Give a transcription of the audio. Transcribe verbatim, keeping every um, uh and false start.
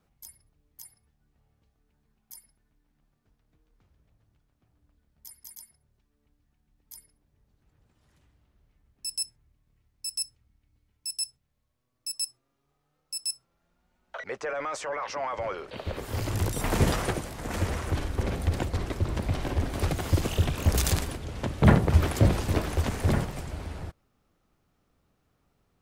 Mettez la main sur l'argent avant eux.